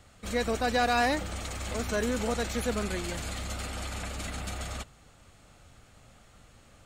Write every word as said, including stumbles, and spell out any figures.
खेत होता जा रहा है और सरी भी बहुत अच्छे से बन रही है।